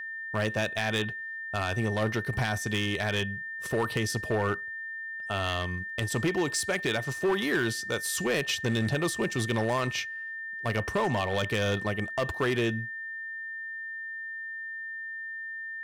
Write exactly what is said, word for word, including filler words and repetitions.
right? That added, uh, I think, a larger capacity, added four K support. Um, and so people expected after four years that Switch, the Nintendo Switch, was going to launch like a pro model, like a like an upgraded